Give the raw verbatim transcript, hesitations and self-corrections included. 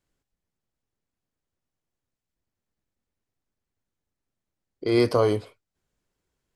ايه طيب.